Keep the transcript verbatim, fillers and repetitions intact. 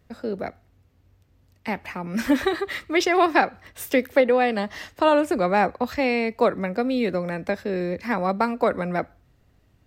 ก็คือแบบแอบทำ ไม่ใช่ว่าแบบ strict ไปด้วยนะเพราะเรารู้สึกว่าแบบโอเคกฎมันก็มีอยู่ตรงนั้นแต่คือถามว่าบางกฎมันแบบ